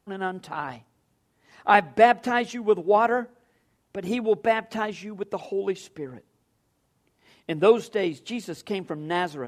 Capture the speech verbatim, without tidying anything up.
and untie. I've baptized you with water, but he will baptize you with the Holy Spirit. In those days, Jesus came from Nazareth